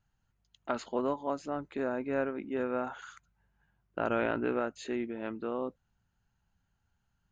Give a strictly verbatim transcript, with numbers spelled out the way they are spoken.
از خدا خواستم که اگر یه وقت در آینده بچه‌ای بهم داد